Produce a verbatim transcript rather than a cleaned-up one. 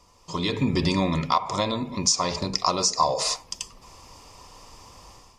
kontrollierten Bedingungen abbrennen und zeichnet alles auf.